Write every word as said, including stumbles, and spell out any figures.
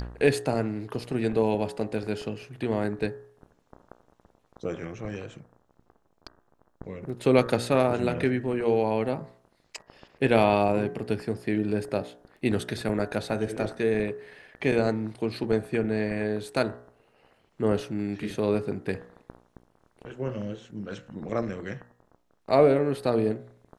Están construyendo bastantes de esos últimamente. O sea, yo no sabía eso. Bueno, De hecho, la casa pues en la que nada. vivo yo ahora era de protección civil de estas. Y no es que sea una casa de estas Sí, que, que dan con subvenciones tal. No es un sí. piso decente. Es bueno, es, es grande o qué. A ver, no está bien.